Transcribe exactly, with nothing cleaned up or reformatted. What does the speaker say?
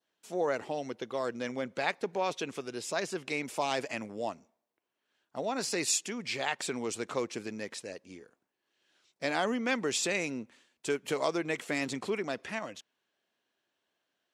four at home at the Garden, then went back to Boston for the decisive Game five and won. I want to say Stu Jackson was the coach of the Knicks that year. And I remember saying to, to other Knicks fans, including my parents,